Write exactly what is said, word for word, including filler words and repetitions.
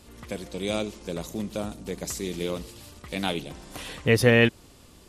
territorial de la Junta de Castilla y León en Ávila. Es el